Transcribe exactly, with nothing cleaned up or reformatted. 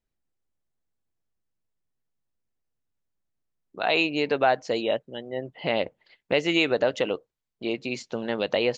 भाई ये तो बात सही है, असमंजस है। वैसे ये बताओ, चलो ये चीज तुमने बताई,